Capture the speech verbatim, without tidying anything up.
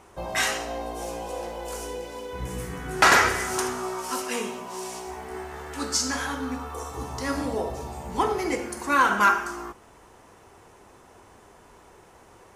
Papi, but now me call them one minute cry mark.